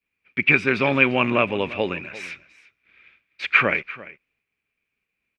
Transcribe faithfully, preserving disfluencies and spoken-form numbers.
Because there's only one level of holiness. It's Christ.